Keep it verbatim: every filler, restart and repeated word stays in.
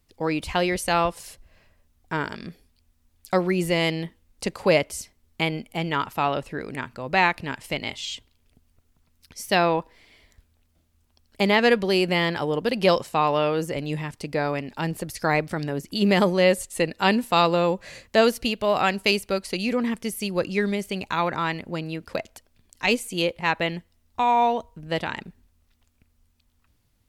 or you tell yourself um, a reason to quit and, and not follow through, not go back, not finish. So inevitably then a little bit of guilt follows, and you have to go and unsubscribe from those email lists and unfollow those people on Facebook so you don't have to see what you're missing out on when you quit. I see it happen all the time.